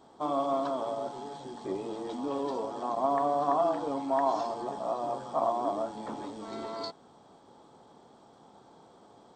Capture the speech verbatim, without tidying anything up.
माला खानी